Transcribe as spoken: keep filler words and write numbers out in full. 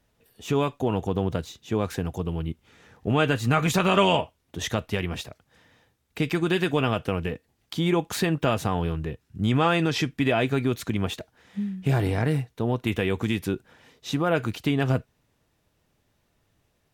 小学校の子供たち、小学生の子供に、お前たちなくしただろうと叱ってやりました。結局出てこなかったので、キーロックセンターさんを呼んでにまんえんの出費で合鍵を作りました、うん、やれやれと思っていた翌日、しばらく来ていなかった